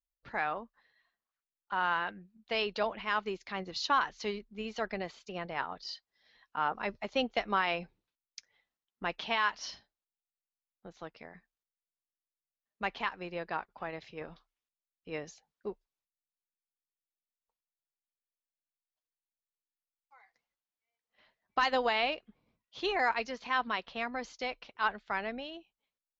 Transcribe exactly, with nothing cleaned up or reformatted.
Pro, um, they don't have these kinds of shots, so these are going to stand out. Um, I, I think that my my cat, let's look here. My cat video got quite a few views. Ooh. By the way, here I just have my camera stick out in front of me,